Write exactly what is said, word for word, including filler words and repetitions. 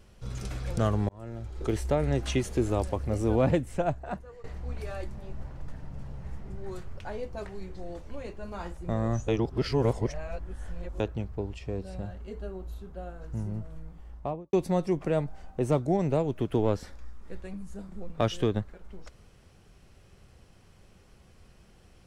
Нормально. Кристальный чистый запах называется. Это вот курятник. Вот. А это выгул. Ну, это на зиму. А, ты Шура хочешь? Курятник получается. Да, это вот сюда зимой. Угу. А вот тут смотрю, прям загон, да, вот тут у вас? Это не загон. А это что это? Картошка.